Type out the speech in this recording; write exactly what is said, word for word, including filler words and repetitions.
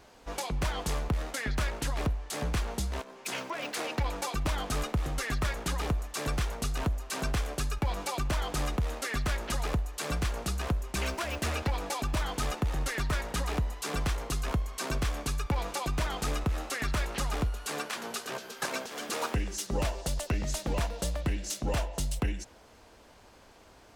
Bass rock, bass rock, bass rock, bass.